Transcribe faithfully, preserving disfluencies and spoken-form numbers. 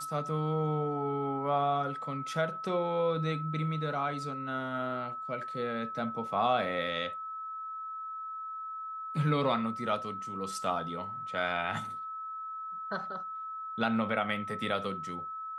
stato al concerto dei Bring Me the Horizon eh, qualche tempo fa e loro hanno tirato giù lo stadio, cioè l'hanno veramente tirato giù.